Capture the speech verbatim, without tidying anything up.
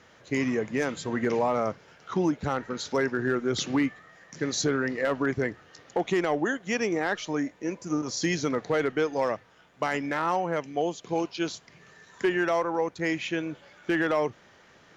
Katy again. So we get a lot of Coulee Conference flavor here this week, considering everything. Okay, now we're getting actually into the season quite a bit, Laura. By now, have most coaches figured out a rotation, figured out